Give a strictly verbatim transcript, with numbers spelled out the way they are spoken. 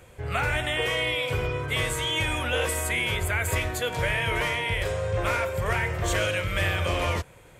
My name is Ulysses. I seek to bury my fractured memory.